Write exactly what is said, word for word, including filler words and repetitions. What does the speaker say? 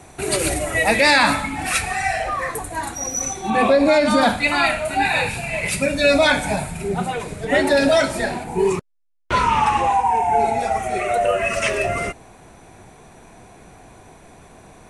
Acá. Independencia. Frente de marcha. Frente de marcha.